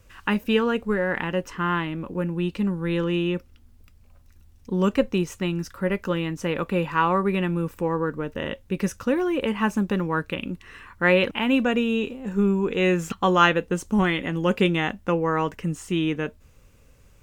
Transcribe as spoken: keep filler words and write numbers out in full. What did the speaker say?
I feel like we're at a time when we can really look at these things critically and say, okay, how are we going to move forward with it? Because clearly it hasn't been working, right? Anybody who is alive at this point and looking at the world can see that